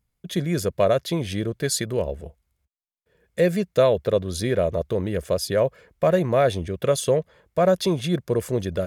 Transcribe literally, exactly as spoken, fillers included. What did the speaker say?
utiliza para atingir o tecido-alvo. É vital traduzir a anatomia facial para a imagem de ultrassom para atingir profundidades